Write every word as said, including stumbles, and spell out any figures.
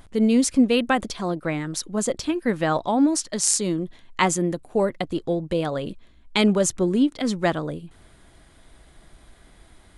The news conveyed by the telegrams was at Tankerville almost as soon as in the court at the Old Bailey, and was believed as readily.